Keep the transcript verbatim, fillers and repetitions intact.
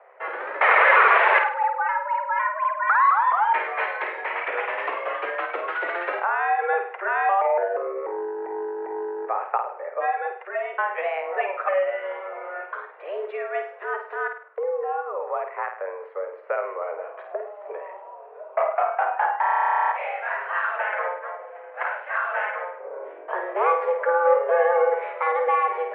Dangerous pastime. You know what happens when someone upsets me. Even louder. That's shouting. A magical room and a magic